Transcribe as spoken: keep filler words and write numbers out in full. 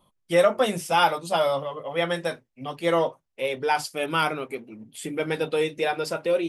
quiero pensarlo, tú sabes, ob- obviamente no quiero eh, blasfemar, no, que simplemente estoy tirando esa teoría.